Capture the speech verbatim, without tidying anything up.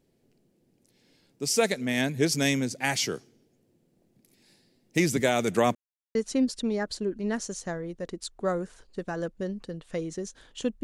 The second man, his name is Asher. He's the guy that dropped. It seems to me absolutely necessary that its growth, development, and phases should be